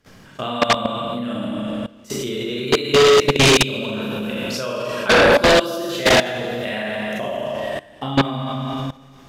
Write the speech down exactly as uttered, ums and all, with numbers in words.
Um, you know, it, it, it could be a wonderful thing. So I will close the chat with that thought. Um,